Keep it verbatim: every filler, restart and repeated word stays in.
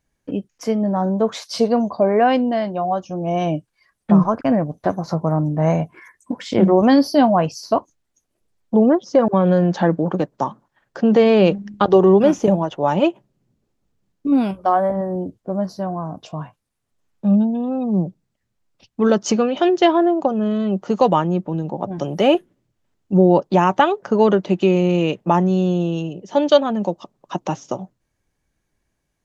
있지는 않은데 혹시 지금 걸려있는 영화 중에 나 응, 확인을 못 해봐서 그런데 혹시 응. 로맨스 영화 있어? 로맨스 영화는 잘 모르겠다. 근데, 아, 음, 너 응. 로맨스 영화 좋아해? 응, 나는 로맨스 영화 좋아해. 음, 몰라. 지금 현재 하는 거는 그거 많이 보는 것 응. 같던데? 뭐, 야당? 그거를 되게 많이 선전하는 것 같- 같았어.